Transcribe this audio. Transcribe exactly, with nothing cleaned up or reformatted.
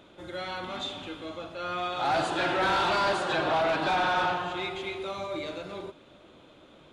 Gramascha bhavata Astagramascha bhavata Shikshito yadanu